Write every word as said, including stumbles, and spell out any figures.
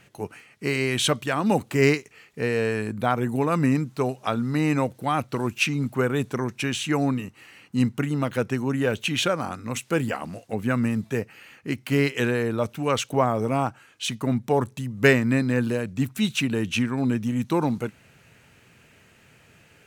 E sappiamo che eh, da regolamento almeno quattro o cinque retrocessioni in prima categoria ci saranno. Speriamo ovviamente che eh, la tua squadra si comporti bene nel difficile girone di ritorno per